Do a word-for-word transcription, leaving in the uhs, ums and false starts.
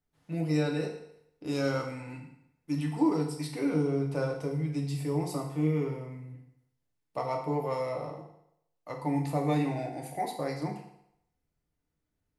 montréalais. Et, euh, et du coup, euh, est-ce que tu as, vu des différences un peu euh, par rapport à, à quand on travaille en, en France, par exemple?